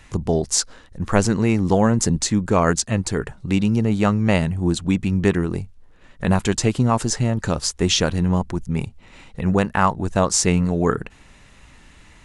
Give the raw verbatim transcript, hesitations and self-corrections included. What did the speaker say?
the bolts, and presently Lawrence and two guards entered, leading in a young man who was weeping bitterly. And after taking off his handcuffs, they shut him up with me, and went out without saying a word.